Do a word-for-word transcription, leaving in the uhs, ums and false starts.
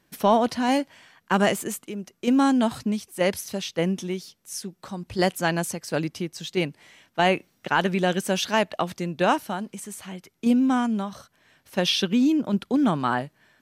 Vorurteil, aber es ist eben immer noch nicht selbstverständlich, zu komplett seiner Sexualität zu stehen. Weil, gerade wie Larissa schreibt, auf den Dörfern ist es halt immer noch verschrien und unnormal.